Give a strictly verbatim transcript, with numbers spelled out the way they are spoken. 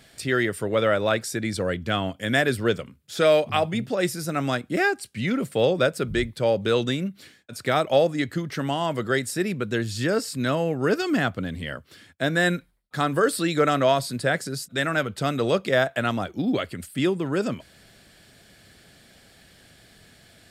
criteria for whether I like cities or I don't, and that is rhythm. So mm-hmm. I'll be places and I'm like, yeah, it's beautiful. That's a big, tall building. It's got all the accoutrement of a great city, but there's just no rhythm happening here. And then conversely, you go down to Austin, Texas. They don't have a ton to look at, and I'm like, ooh, I can feel the rhythm.